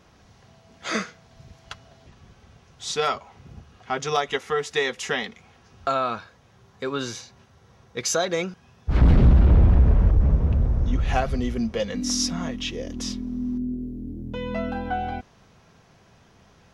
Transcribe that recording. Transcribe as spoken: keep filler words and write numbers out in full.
So, how'd you like your first day of training? Uh, it was exciting. You haven't even been inside yet.